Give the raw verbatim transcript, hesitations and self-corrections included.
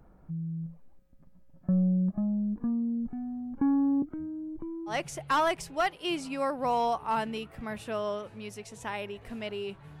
Alex, Alex, what is your role on the Commercial Music Society committee